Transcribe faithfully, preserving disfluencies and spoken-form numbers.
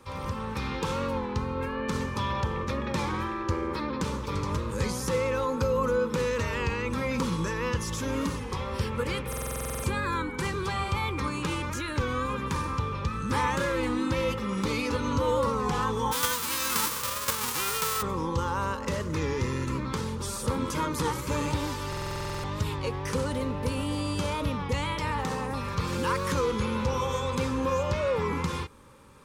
They say don't go to bed angry, that's true, but it's something when we do. Matter you make me, the more I want. I admit it. Sometimes I think it couldn't be any better, and I couldn't want